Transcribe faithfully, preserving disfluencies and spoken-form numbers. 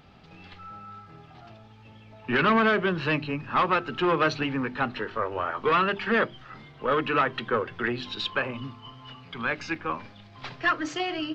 You know what I've been thinking? How about the two of us leaving the country for a while? Go on a trip. Where would you like to go? To Greece, to Spain, to Mexico? Count Mercedes.